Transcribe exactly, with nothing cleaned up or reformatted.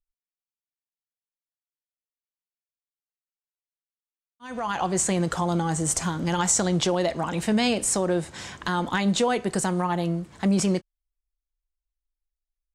I write obviously in the coloniser's tongue, and I still enjoy that writing. For me, it's sort of, um, I enjoy it because I'm writing, I'm using the